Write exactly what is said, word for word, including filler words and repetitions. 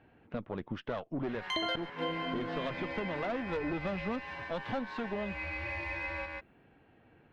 Enfin, pour les couches-tard ou l'élève. Et il sera sur scène en live le vingt juin en trente secondes.